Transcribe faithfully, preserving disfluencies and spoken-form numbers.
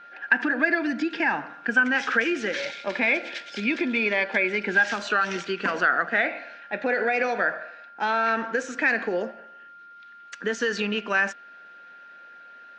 I put it right over the decal because I'm that crazy, okay? So you can be that crazy because that's how strong these decals are, okay? I put it right over. Um, this is kind of cool. This is Unique Glass.